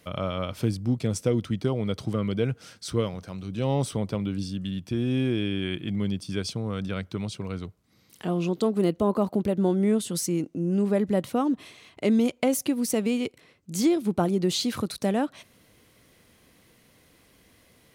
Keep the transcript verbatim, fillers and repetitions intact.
à Facebook, Insta ou Twitter où on a trouvé un modèle, soit en termes d'audience, soit en termes de visibilité et, et de monétisation euh, directement sur le réseau. Alors j'entends que vous n'êtes pas encore complètement mûr sur ces nouvelles plateformes, mais est-ce que vous savez dire, vous parliez de chiffres tout à l'heure,